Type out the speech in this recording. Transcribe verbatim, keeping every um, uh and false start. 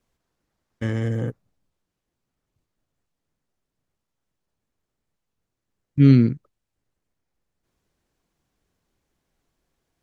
うーん。うん。